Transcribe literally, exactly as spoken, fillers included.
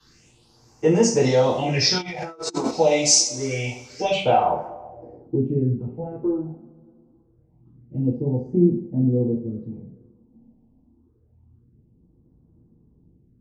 In this video, I'm going to show you how to replace the flush valve, which is the flapper and its little seat and the overflow tube.